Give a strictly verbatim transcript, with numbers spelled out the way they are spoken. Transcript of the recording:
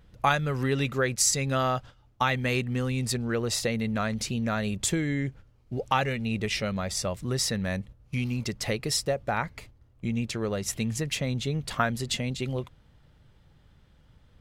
I'm a really great singer. I made millions in real estate in nineteen ninety-two. I don't need to show myself. Listen, man, you need to take a step back. You need to realize things are changing. Times are changing. Look,